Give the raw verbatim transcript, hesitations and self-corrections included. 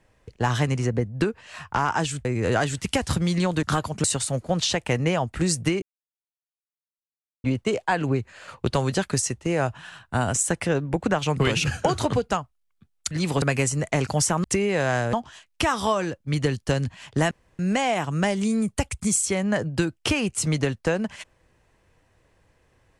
La reine Elisabeth deux a ajouté, ajouté quatre millions de raconte sur son compte chaque année, en plus des lui étaient alloués. Autant vous dire que c'était euh, un sacré, beaucoup d'argent de poche. Oui. Autre potin, livre de magazine Elle concerne euh, Carol Middleton, la mère maligne technicienne de Kate Middleton.